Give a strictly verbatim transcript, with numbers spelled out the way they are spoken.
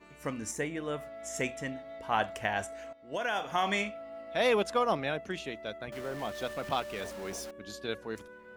from the Say You Love Satan podcast. What up, homie? Hey, what's going on, man? I appreciate that. Thank you very much. That's my podcast voice. We just did it for you.